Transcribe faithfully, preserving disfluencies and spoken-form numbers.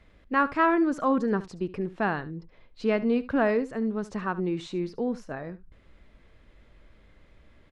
Now Karen was old enough to be confirmed. She had new clothes and was to have new shoes also.